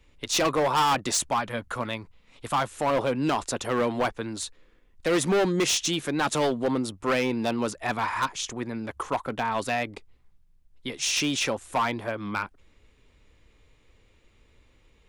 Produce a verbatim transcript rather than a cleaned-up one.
It shall go hard despite her cunning, if I foil her not at her own weapons. There is more mischief in that old woman's brain than was ever hatched within the crocodile's egg. Yet she shall find her match.